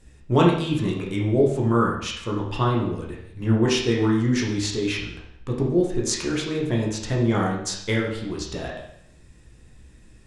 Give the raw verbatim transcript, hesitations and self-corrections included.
One evening, a wolf emerged from a pine wood near which they were usually stationed, but the wolf had scarcely advanced ten yards ere he was dead.